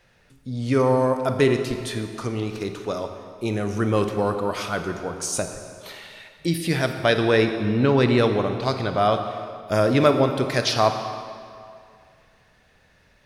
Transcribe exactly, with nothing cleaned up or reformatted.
your ability to communicate well in a remote work or hybrid work setting. If you have, by the way, no idea what I'm talking about, uh, you might want to catch up